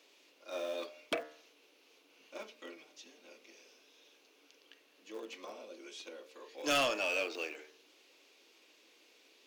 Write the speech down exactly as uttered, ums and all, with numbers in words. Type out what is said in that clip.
Uh, that's pretty much it, I guess. George Miley was there for a while. No, no, that was later.